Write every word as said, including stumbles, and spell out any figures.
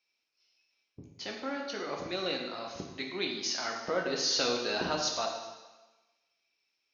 Temperature of millions of degrees are produced so the hotspot